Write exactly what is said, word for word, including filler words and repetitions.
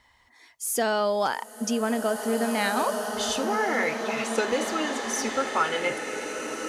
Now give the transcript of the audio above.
So, do you want to go through them now? Sure. Yeah. So this was super fun, and it's